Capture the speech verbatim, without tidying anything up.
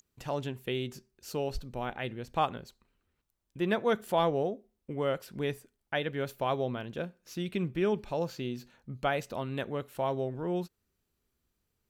intelligent feeds sourced by A W S partners. The network firewall works with A W S Firewall Manager, so you can build policies based on network firewall rules.